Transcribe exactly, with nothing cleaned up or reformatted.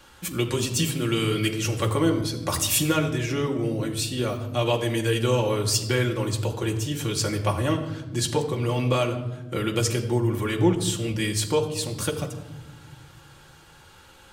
Le positif, ne le négligeons pas quand même. Cette partie finale des Jeux où on réussit à, à avoir des médailles d'or euh, si belles dans les sports collectifs, euh, ça n'est pas rien. Des sports comme le handball, euh, le basketball ou le volleyball sont des sports qui sont très pratiques.